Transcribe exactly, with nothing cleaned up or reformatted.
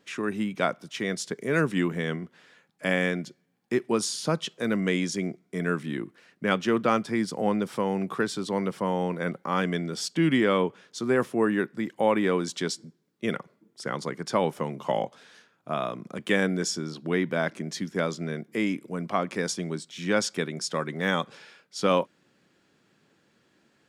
sure he got the chance to interview him, and it was such an amazing interview. Now, Joe Dante's on the phone, Chris is on the phone, and I'm in the studio, so therefore you're, the audio is just, you know, sounds like a telephone call. Um, again, this is way back in two thousand eight when podcasting was just getting starting out. So